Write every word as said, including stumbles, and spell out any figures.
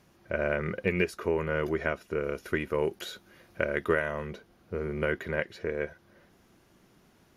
Um, in this corner we have the three volt uh, ground, uh, no connect here.